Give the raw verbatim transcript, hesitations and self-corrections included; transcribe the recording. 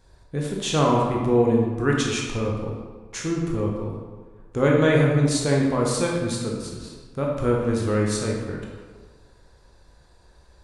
If a child be born in British purple, true purple, though it may have been stained by circumstances, that purple is very sacred.